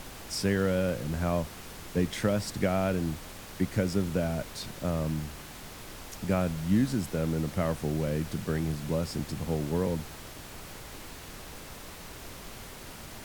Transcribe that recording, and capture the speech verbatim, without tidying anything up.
Sarah and how they trust God, and because of that, um, God uses them in a powerful way to bring his blessing to the whole world.